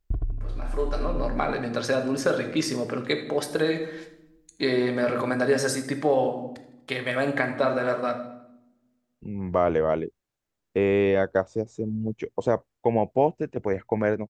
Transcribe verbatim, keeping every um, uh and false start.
Pues una fruta, ¿no? Normal, mientras sea dulce, riquísimo. Pero ¿qué postre eh, me recomendarías así, tipo, que me va a encantar de verdad? Mm, Vale, vale. Eh, acá se hace mucho, o sea, como postre te podías comer, no